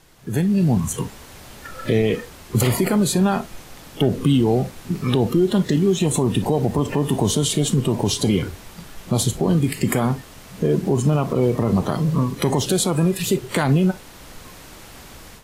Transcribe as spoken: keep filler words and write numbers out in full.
Δεν είναι μόνο αυτό. Ε, βρεθήκαμε σε ένα τοπίο το οποίο ήταν τελείως διαφορετικό από πρώτο πρώτο του είκοσι τέσσερα σχέση με το είκοσι τρία. Να σας πω ενδεικτικά ε, ορισμένα ε, πράγματα. Mm. Το είκοσι τέσσερα δεν έτρεχε κανένα